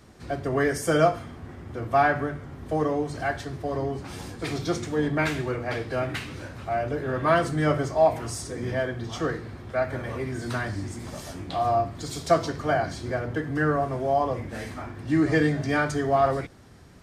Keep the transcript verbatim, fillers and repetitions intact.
At the way it's set up, the vibrant photos, action photos, this was just the way Emmanuel would have had it done. Uh, it reminds me of his office that he had in Detroit back in the eighties and nineties. Uh, just a touch of class. You got a big mirror on the wall of you hitting Deontay Wilder with